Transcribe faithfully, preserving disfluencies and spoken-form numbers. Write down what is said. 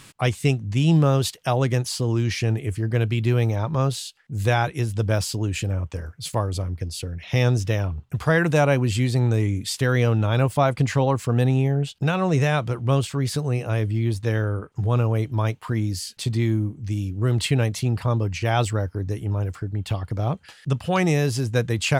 I think the most elegant solution, if you're going to be doing Atmos, that is the best solution out there, as far as I'm concerned, hands down. And prior to that, I was using the Stereo nine oh five controller for many years. Not only that, but most recently, I've used their one oh eight mic pre's to do the Room two nineteen combo jazz record that you might have heard me talk about. The point is, is that they check